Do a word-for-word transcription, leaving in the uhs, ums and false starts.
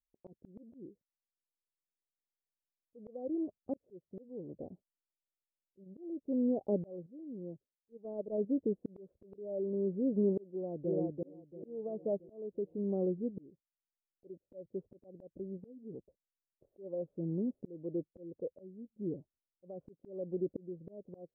от еды. Поговорим о чувстве голода. Сделайте мне одолжение и вообразите себе, что в реальной жизни вы голодаете, и у вас осталось очень мало еды. Представьте, что тогда произойдет. Все ваши мысли будут только о еде. Ваше тело будет убеждать вас,